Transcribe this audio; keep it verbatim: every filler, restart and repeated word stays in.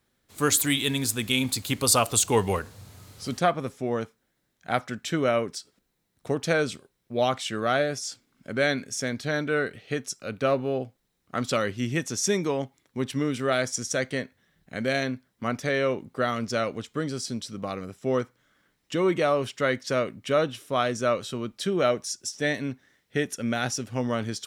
first three innings of the game to keep us off the scoreboard. So top of the fourth, after two outs, Cortez walks Urias, and then Santander hits a double. I'm sorry, he hits a single, which moves Urias to second, and then Monteo grounds out, which brings us into the bottom of the fourth. Joey Gallo strikes out, Judge flies out, so with two outs, Stanton hits a massive home run, his